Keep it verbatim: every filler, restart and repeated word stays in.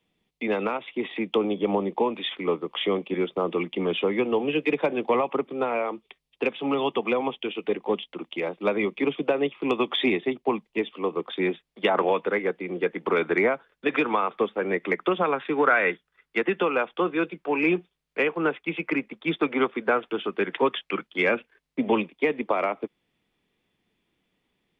την ανάσχεση των ηγεμονικών της φιλοδοξιών, κυρίως στην Ανατολική Μεσόγειο, νομίζω, κύριε Χατζηνικολάου, πρέπει να στρέψουμε λίγο το βλέμμα στο εσωτερικό της Τουρκίας. Δηλαδή, ο κύριος Φιντάν έχει φιλοδοξίες, έχει πολιτικές φιλοδοξίες για αργότερα, για την, για την Προεδρία. Δεν ξέρουμε αν αυτός θα είναι εκλεκτός, αλλά σίγουρα έχει. Γιατί το λέω αυτό? Διότι πολλοί έχουν ασκήσει κριτική στον κύριο Φιντάν στο εσωτερικό της Τουρκίας, την πολιτική αντιπαράθεση.